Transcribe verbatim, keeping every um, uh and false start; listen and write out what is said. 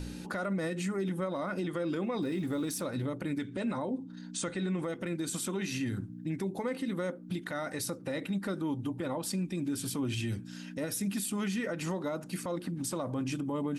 O cara médio, ele vai lá, ele vai ler uma lei, ele vai ler, sei lá, ele vai aprender penal, só que ele não vai aprender sociologia. Então, como é que ele vai aplicar essa técnica do, do penal sem entender sociologia? É assim que surge advogado que fala que, sei lá, bandido bom é bandido